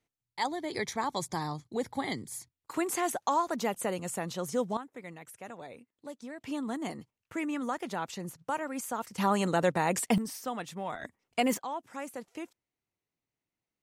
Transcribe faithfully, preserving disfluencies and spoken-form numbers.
Elevate your travel style with Quince. Quince has all the jet-setting essentials you'll want for your next getaway, like European linen, premium luggage options, buttery soft Italian leather bags, and so much more. And is all priced at fifty